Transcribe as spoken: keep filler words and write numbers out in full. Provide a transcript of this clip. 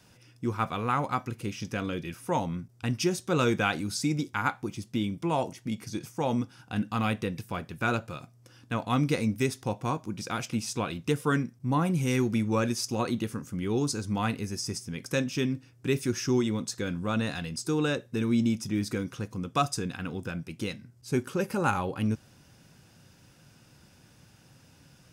you'll have allow applications downloaded from, and just below that you'll see the app which is being blocked because it's from an unidentified developer. Now I'm getting this pop-up, which is actually slightly different. Mine here will be worded slightly different from yours, as mine is a system extension, but if you're sure you want to go and run it and install it, then all you need to do is go and click on the button and it will then begin. So click allow and